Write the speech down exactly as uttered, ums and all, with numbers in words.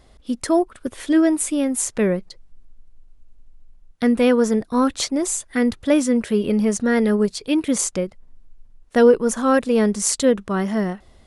He talked with fluency and spirit, and there was an archness and pleasantry in his manner which interested, though it was hardly understood by her.